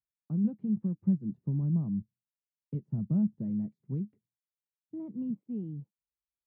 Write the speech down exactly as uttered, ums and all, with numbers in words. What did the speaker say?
I'm looking for a present for my mum. It's her birthday next week. Let me see.